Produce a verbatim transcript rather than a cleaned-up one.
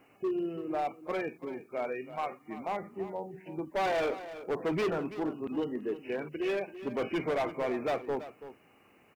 la prețul care e maxim, maximum și după aia o să vină în cursul lunii decembrie, după ce s-au actualizat tot